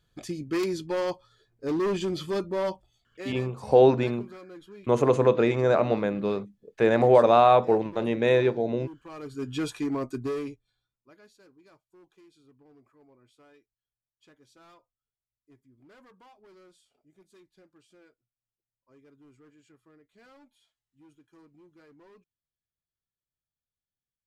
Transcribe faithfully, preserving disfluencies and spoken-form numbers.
In holding, no solo solo trading al momento. Tenemos guardada por un año y medio como un... Use the code new guy mode.